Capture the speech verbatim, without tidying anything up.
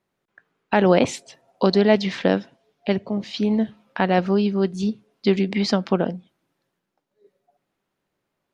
À l'ouest, au-delà du fleuve, elle confine à la voïvodie de Lubusz en Pologne.